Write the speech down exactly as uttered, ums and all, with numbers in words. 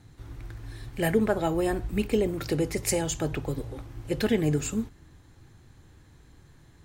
Larunbat gauean Mikelen urte betetzea ospatuko dugu. Etorri nahi duzu?